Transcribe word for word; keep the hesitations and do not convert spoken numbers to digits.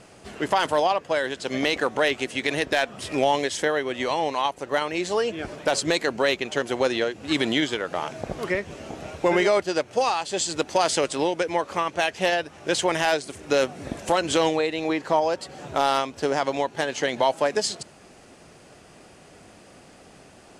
We find for a lot of players it's a make or break. If you can hit that longest fairway wood you own off the ground easily, yeah. that's make or break in terms of whether you even use it or not. Okay. When we go to the Plus, this is the Plus, so it's a little bit more compact head. This one has the, the front zone weighting, we'd call it, um, to have a more penetrating ball flight. This is